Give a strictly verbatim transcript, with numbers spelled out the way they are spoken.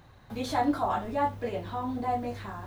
ดิฉันขออนุญาตเปลี่ยนห้องได้ไหมคะ